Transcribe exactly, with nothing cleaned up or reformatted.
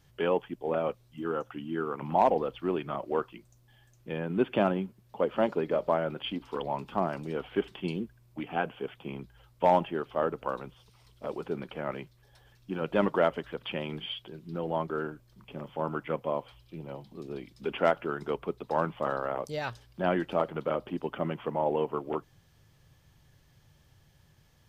bail people out year after year on a model that's really not working. And this county, quite frankly, got by on the cheap for a long time. We have fifteen, we had fifteen volunteer fire departments uh, within the county. You know, demographics have changed. No longer can a farmer jump off, you know, the, the tractor and go put the barn fire out. Yeah. Now you're talking about people coming from all over, work